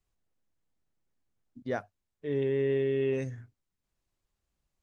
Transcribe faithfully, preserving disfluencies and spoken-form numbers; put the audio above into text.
Ya. Eh,